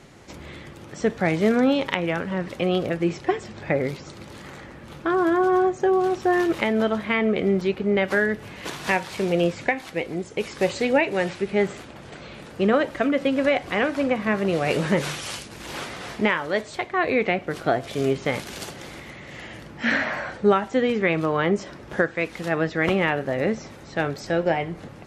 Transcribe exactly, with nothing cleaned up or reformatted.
Surprisingly, I don't have any of these pacifiers. Ah, so awesome. And little hand mittens. You can never have too many scratch mittens, especially white ones, because you know what, come to think of it, I don't think I have any white ones. Now, let's check out your diaper collection you sent. Lots of these rainbow ones. Perfect, because I was running out of those. So I'm so glad